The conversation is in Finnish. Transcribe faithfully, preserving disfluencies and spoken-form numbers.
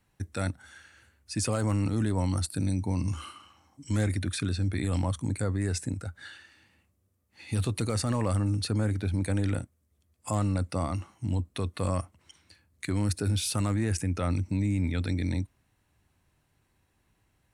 Siis aivan ylivoimaisesti niin kuin merkityksellisempi ilmaus kuin mikään viestintä. Ja totta kai sanoillahan on se merkitys, mikä niille annetaan, mutta tota, kyllä mun mielestä esimerkiksi sana viestintä on nyt niin jotenkin niin